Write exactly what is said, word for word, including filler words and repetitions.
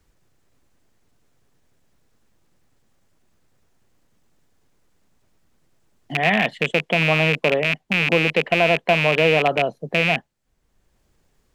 হ্যাঁ, সেসব তো মনেই পড়ে। গলিতে খেলার একটা মজাই আলাদা আছে, তাই না?